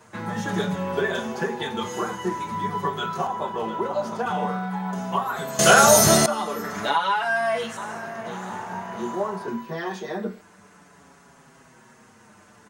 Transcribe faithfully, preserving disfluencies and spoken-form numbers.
Michigan. Then take in the breathtaking view from the top of the Willis Tower. five thousand dollars. Nice. You've won some cash and a